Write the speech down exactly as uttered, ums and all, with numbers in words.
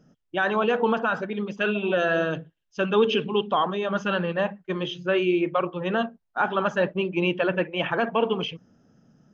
يعني وليكن مثلا على سبيل المثال آه، سندوتش الفول والطعميه مثلا هناك مش زي برضو هنا، اغلى مثلا اتنين جنيه تلاتة جنيه، حاجات برضو مش